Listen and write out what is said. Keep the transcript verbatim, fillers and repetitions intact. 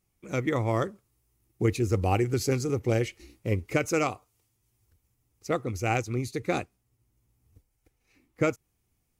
of your heart, which is the body of the sins of the flesh, and cuts it off. Circumcise means to cut. Cuts